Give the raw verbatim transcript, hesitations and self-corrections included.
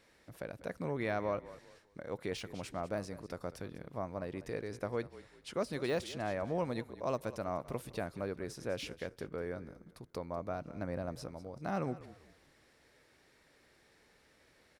fejlett technológiával, oké, okay, és akkor most már a benzinkutakat, hogy van, van egy retail rész, de hogy csak azt mondjuk, hogy ezt csinálja a MOL, mondjuk alapvetően a profitjának a nagyobb rész az első kettőből jön, tudtommal, bár nem én elemzem a MOL-t nálunk.